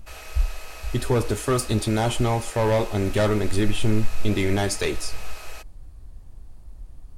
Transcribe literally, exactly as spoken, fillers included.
It was the first international floral and garden exhibition in the United States.